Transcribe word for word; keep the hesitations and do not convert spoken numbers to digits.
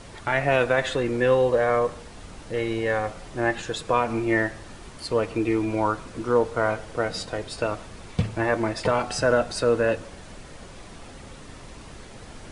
I have actually milled out a uh, an extra spot in here so I can do more drill press type stuff. I have my stop set up so that